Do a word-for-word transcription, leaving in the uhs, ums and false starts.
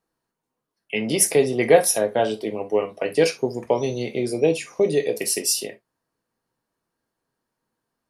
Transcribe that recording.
Индийская делегация окажет им обоим поддержку в выполнении их задач в ходе этой сессии.